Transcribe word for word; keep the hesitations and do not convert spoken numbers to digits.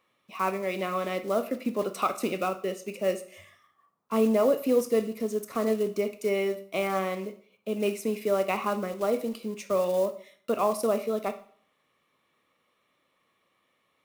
having right now, and I'd love for people to talk to me about this because I know it feels good because it's kind of addictive and it makes me feel like I have my life in control, but also I feel like I